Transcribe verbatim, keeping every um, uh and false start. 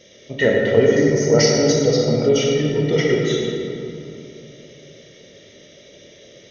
der mit häufigen Vorstößen das Angriffsspiel unterstützt.